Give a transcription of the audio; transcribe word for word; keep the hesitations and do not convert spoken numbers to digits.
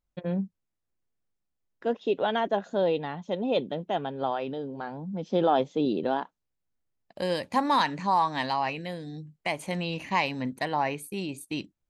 อืมก็คิดว่าน่าจะเคยนะฉันเห็นตั้งแต่มันร้อยหนึ่งมั้งไม่ใช่ร้อยสี่ด้วยเออถ้าหมอนทองอ่ะร้อยหนึ่งแต่ชะนีไข่เหมือนจะร้อยสี่สิบ